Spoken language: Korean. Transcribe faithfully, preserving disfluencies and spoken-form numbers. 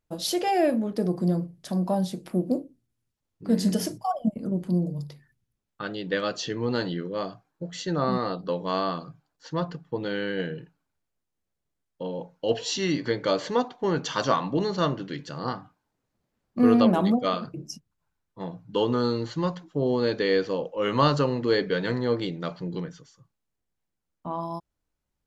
시계 볼 때도 그냥 잠깐씩 보고, 그냥 진짜 음, 습관으로 보는 것 같아요. 아니, 내가 질문한 이유가 네. 혹시나 너가 스마트폰을 어, 없이, 그러니까 스마트폰을 자주 안 보는 사람들도 있잖아. 그러다 음, 안 먹는 거 보니까 있지. 어, 너는 스마트폰에 대해서 얼마 정도의 면역력이 있나 궁금했었어. 아,